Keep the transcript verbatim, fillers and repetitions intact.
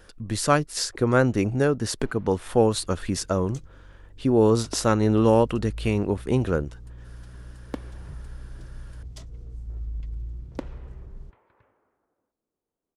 Besides commanding no despicable force of his own, he was son-in-law to the King of England.